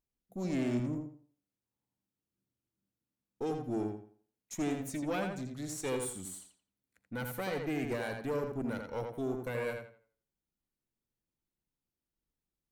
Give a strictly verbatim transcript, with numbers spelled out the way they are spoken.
Kuyeru Ogwo twenty-one degrees Celsius. Na Friday ga-adị ọbụna ọkụ karịa.